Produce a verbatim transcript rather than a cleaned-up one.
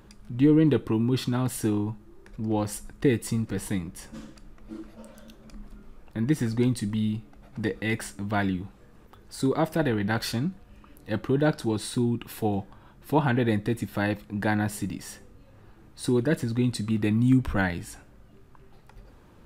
during the promotional sale was thirteen percent. And this is going to be the X value. So after the reduction, a product was sold for four hundred thirty-five Ghana cedis. So that is going to be the new price.